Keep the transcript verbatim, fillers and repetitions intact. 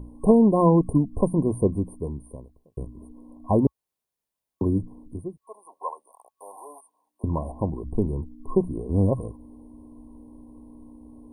Turn now to passenger subjects and sanitarians. I know is as good as a Wellington, and is, in my humble opinion, prettier than ever.